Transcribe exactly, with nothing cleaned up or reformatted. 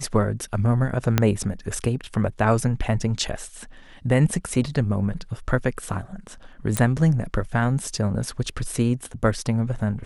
these words, a murmur of amazement escaped from a thousand panting chests. Then succeeded a moment of perfect silence, resembling that profound stillness which precedes the bursting of a thunderstorm.